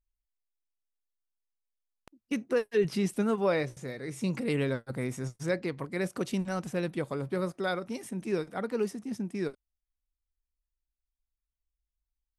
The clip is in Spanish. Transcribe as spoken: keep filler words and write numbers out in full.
¿Qué tal el chiste? No puede ser. Es increíble lo que dices. O sea que porque eres cochina no te sale piojo. Los piojos, claro, tiene sentido. Ahora que lo dices, tiene sentido.